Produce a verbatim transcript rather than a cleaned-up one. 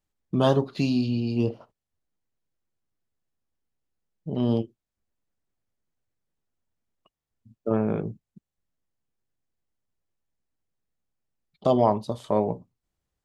بقاله كتير. مم. آه، طبعا صفراوة.